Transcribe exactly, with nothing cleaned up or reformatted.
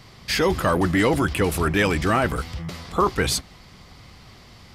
Show car would be overkill for a daily driver. Purpose